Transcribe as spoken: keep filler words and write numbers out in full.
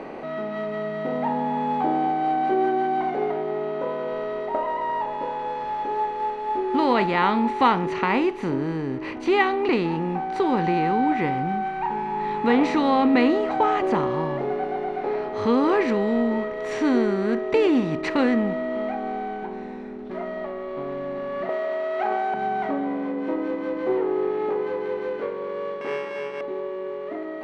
洛阳访才子，江陵作留人。闻说梅花早，何如此地春？